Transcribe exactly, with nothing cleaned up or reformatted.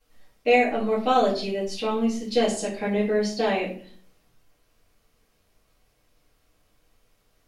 bear a morphology that strongly suggests a carnivorous diet.